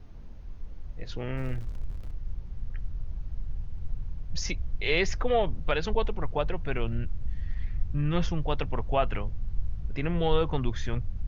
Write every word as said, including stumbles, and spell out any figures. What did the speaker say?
Es un... Sí, es como... Parece un cuatro por cuatro, pero no es un cuatro por cuatro. Tiene un modo de conducción